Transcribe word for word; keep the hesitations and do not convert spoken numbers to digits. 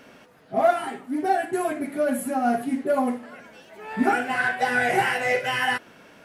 Alright, you better do it because uh, if you don't, you're not very heavy metal!